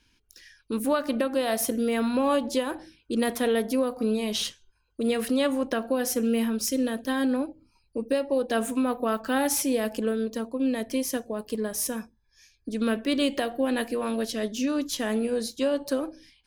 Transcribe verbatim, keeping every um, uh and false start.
Mvua kidogo ya asilimia moja inatarajiwa kunyesha. Unyevunyevu utakuwa asilimia hamsini na tano. Upepo utavuma kwa kasi ya kilomita kumi na tisa kwa kila saa. Jumapili itakuwa na kiwango cha juu cha nyuzi joto